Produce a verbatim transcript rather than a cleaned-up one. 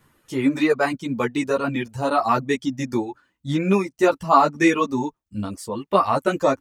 ಕೇಂದ್ರೀಯ ಬ್ಯಾಂಕಿನ್ ಬಡ್ಡಿದರ ನಿರ್ಧಾರ ಆಗ್ಬೇಕಿದ್ದಿದ್ದು ಇನ್ನೂ ಇತ್ಯರ್ಥ ಆಗ್ದೇ ಇರೋದು ನಂಗ್ ಸ್ವಲ್ಪ ಆತಂಕ ಆಗ್ತಿದೆ.